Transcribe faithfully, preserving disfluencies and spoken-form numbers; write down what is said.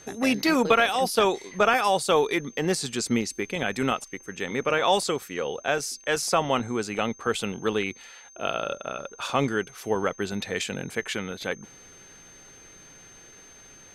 We do, but I also, but I also, it, and this is just me speaking, I do not speak for Jamie, but I also feel, as as someone who as a young person really uh, uh, hungered for representation in fiction, it's like,